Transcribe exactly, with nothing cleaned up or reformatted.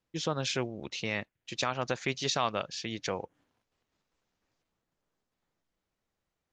预算的是五天，就加上在飞机上的是一周。